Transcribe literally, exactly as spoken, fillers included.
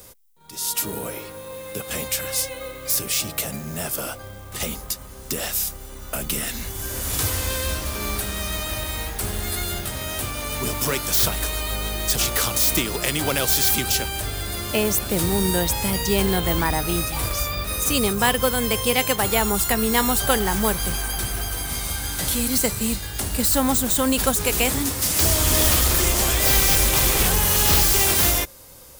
Destroy the paintress, so she can never paint death again. We'll break the cycle, so she can't steal anyone else's future. Este mundo está lleno de maravillas. Sin embargo, donde quiera que vayamos, caminamos con la muerte. ¿Quieres decir que somos los únicos que quedan?